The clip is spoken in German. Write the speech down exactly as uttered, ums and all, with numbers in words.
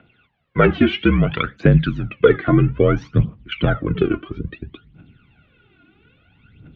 Manche Stimmen und Akzente sind bei Common Voice noch stark unterrepräsentiert.